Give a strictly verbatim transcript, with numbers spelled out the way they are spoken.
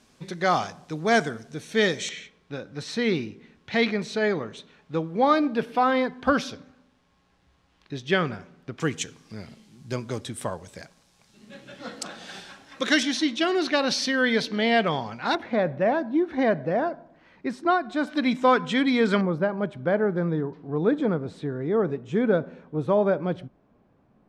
to God. The weather, the fish, the, the sea, pagan sailors. The one defiant person is Jonah, the preacher. No, don't go too far with that. Because you see, Jonah's got a serious mad on. I've had that. You've had that. It's not just that he thought Judaism was that much better than the religion of Assyria, or that Judah was all that much